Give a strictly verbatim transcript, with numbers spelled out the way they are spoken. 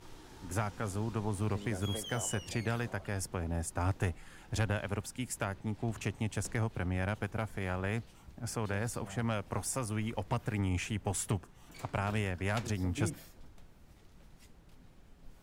K zákazu dovozu ropy z Ruska se přidaly také Spojené státy. Řada evropských státníků, včetně českého premiéra Petra Fialy, z O D S ovšem prosazují opatrnější postup. A právě vyjádření českého